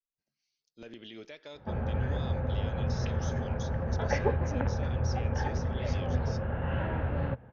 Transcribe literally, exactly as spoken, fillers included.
La biblioteca continua ampliant els seus fons, especialitzant-se en ciències religioses.